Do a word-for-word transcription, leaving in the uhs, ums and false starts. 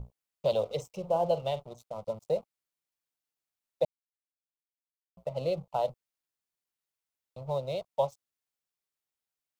चलो इसके बाद अब मैं पूछता हूँ तुमसे। पहले भारत इन्होंने ऑस